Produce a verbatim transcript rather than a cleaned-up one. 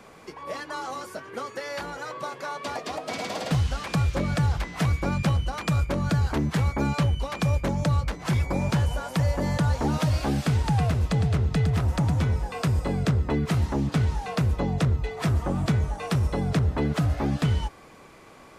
É na roça, não tem hora pra acabar. Bota pra torar, bota, bota pra torar. Joga o copo pro alto e começa a acelerar. E aí?